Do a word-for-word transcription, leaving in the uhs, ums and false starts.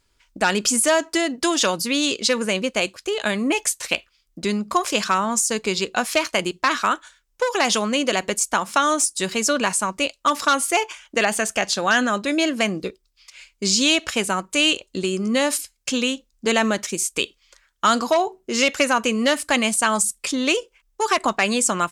Dans l'épisode d'aujourd'hui, je vous invite à écouter un extrait d'une conférence que j'ai offerte à des parents pour la Journée de la petite enfance du Réseau de la santé en français de la Saskatchewan en deux mille vingt-deux. J'y ai présenté les neuf clés de la motricité. En gros, j'ai présenté neuf connaissances clés pour accompagner son enfant